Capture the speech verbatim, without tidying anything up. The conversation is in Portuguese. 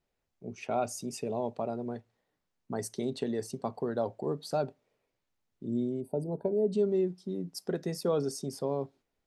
um chá assim, sei lá, uma parada mais, mais quente ali assim pra acordar o corpo, sabe? E fazer uma caminhadinha meio que despretensiosa assim, só